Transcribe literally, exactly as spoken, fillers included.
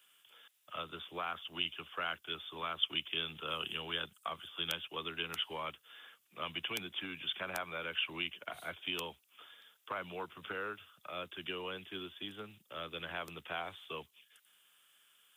uh, this last week of practice, the last weekend. Uh, you know, we had obviously nice weather to inter-squad. Um, between the two, just kind of having that extra week, I, I feel probably more prepared uh, to go into the season uh, than I have in the past. So